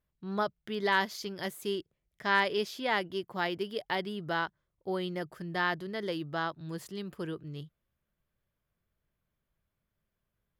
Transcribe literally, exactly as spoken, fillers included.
ꯃꯞꯄꯤꯂꯥꯁꯤꯡ ꯑꯁꯤ ꯈꯥ ꯑꯦꯁꯤꯌꯥꯒꯤ ꯈ꯭ꯋꯥꯏꯗꯒꯤ ꯑꯔꯤꯕ ꯑꯣꯏꯅ ꯈꯨꯟꯗꯥꯗꯨꯅ ꯂꯩꯕ ꯃꯨꯁꯂꯤꯝ ꯐꯨꯔꯨꯞꯅꯤ꯫